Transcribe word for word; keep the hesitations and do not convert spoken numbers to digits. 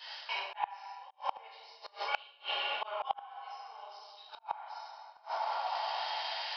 which is free, but one is close to cars.